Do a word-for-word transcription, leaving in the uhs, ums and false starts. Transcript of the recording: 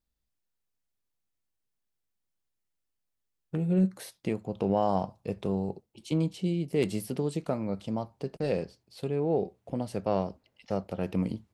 フルフレックスっていうことは、えっと、いちにちで実働時間が決まってて、それをこなせば、いつ働いてもいい